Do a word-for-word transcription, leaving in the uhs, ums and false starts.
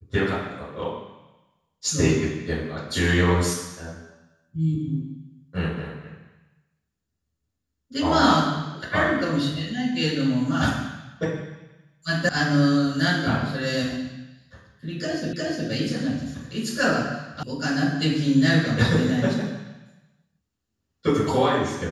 てよかったことをしていくっていうのが重要ですね。うん。うんうんうん。で、まあ、ああるかもしれないけれども、まあ、また、あの、なんだろう、それ、繰り返せ、繰り返せばいいじゃないですか。いつかは、こうかなっていう気になるかもしれないし。ちょっと怖いですけど。